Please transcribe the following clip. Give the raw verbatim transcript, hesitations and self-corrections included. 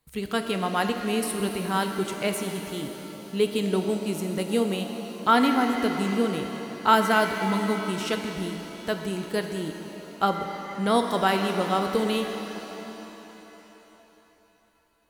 افریقہ کے ممالک میں صورتحال کچھ ایسی ہی تھی، لیکن لوگوں کی زندگیوں میں آنے والی تبدیلیوں نے آزاد امنگوں کی شکل بھی تبدیل کر دی۔ اب نو قبائلی بغاوتوں نے